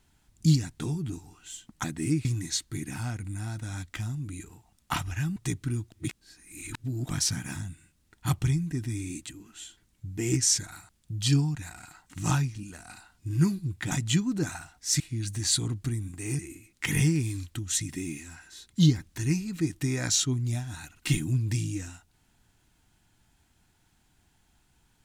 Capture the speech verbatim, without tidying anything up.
y a todos. A dejen esperar nada a cambio. Abraham te preocupa, pasarán. Aprende de ellos. Besa, llora, baila. Nunca ayuda. Si es de sorprender, cree en tus ideas y atrévete a soñar que un día